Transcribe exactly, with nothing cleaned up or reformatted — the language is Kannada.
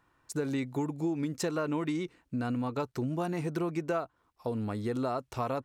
ದಲ್ಲಿ ಗುಡ್ಗು ಮಿಂಚೆಲ್ಲ ನೋಡಿ ನನ್ ಮಗ ತುಂಬಾನೇ ಹೆದ್ರೋಗಿದ್ದ. ಅವ್ನ್ ಮೈಯೆಲ್ಲ ಥರ